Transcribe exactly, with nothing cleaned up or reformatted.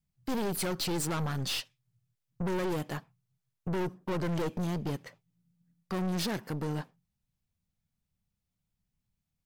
перелетел через Ла-Манш. Было лето. Был подан летний обед. Помню, жарко было.